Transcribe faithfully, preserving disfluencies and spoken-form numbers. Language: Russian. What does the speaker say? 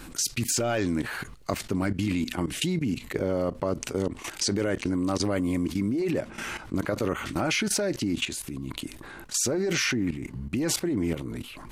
специальных автомобилей-амфибий под собирательным названием «Емеля», на которых наши соотечественники совершили беспримерный